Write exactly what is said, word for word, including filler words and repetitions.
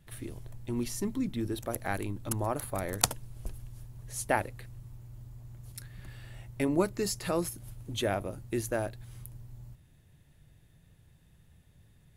field. And we simply do this by adding a modifier, static. And what this tells Java is that